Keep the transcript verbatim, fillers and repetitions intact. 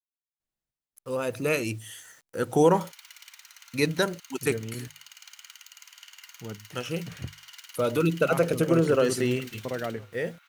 وهتلاقي كورة جدا جميل. وتك. ودي. ماشي. فدول الثلاثة احسن ثلاث كاتيجوريز كاتيجوريز ممكن الرئيسيين. تتفرج عليهم. ايه